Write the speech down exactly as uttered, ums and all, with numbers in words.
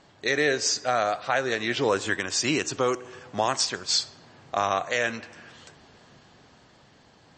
It is uh, highly unusual, as you're going to see. It's about monsters. Uh, and